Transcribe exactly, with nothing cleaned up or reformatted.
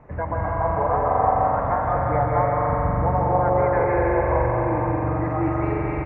Kecamatan Tambora melaksanakan kegiatan kolaborasi dari operasi justisi